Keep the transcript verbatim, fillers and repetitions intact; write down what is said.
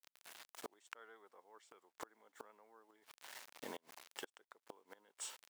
So we started with a horse that'll pretty much run over we, and in just a couple of minutes